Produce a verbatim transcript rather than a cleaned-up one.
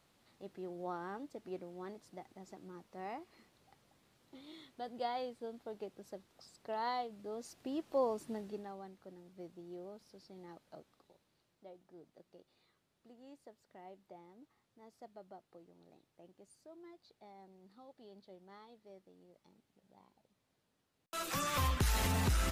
if you want. If you don't want, it that doesn't matter. But guys, don't forget to subscribe those peoples na ginawan ko ng video. So, sinout out ko. They're good, okay? Please subscribe them. Nasa baba po yung link. Thank you so much and hope you enjoy my video and bye.